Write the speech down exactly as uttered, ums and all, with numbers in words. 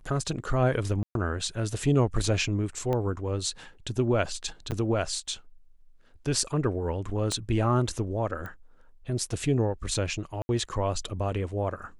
constant cry of the mourners as the funeral procession moved forward was, "To the west, to the west." This underworld was beyond the water, hence the funeral procession always crossed a body of water.